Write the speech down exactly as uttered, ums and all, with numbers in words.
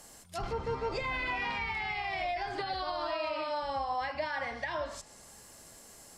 Go, go, go, go. Yay! Let's go. I got him. That was